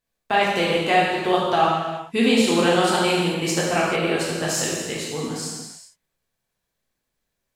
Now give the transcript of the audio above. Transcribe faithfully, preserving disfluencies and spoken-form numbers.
Päihteiden käyttö tuottaa hyvin suuren osan inhimillisistä tragedioista tässä yhteiskunnassa.